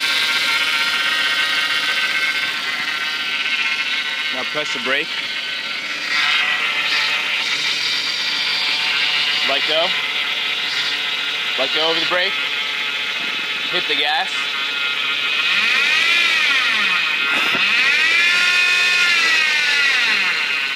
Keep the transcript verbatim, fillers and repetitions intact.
Now press the brake. Let go. Let go over the brake. Hit the gas.